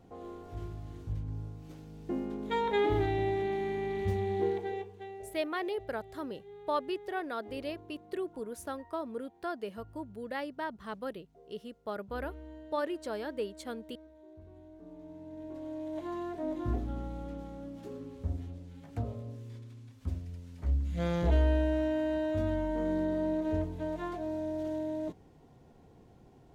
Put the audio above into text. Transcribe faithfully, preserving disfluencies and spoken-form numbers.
ସେମାନେ ପ୍ରଥମେ ପବିତ୍ର ନଦୀରେ ପିତୃପୁରୁଷଙ୍କ ମୃତଦେହକୁ ବୁଡ଼ାଇବା ଭାବରେ ଏହି ପର୍ବର ପରିଚୟ ଦେଇଛନ୍ତି ।